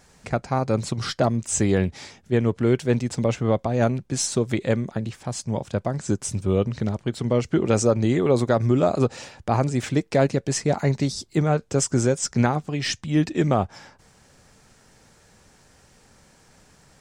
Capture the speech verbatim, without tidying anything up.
Katar dann zum Stamm zählen. Wäre nur blöd, wenn die zum Beispiel bei Bayern bis zur W M eigentlich fast nur auf der Bank sitzen würden. Gnabry zum Beispiel oder Sané oder sogar Müller. Also bei Hansi Flick galt ja bisher eigentlich immer das Gesetz, Gnabry spielt immer.